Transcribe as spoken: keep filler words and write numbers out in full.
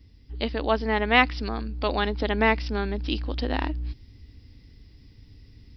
if it wasn't at a maximum, but when it's at a maximum, it's equal to that.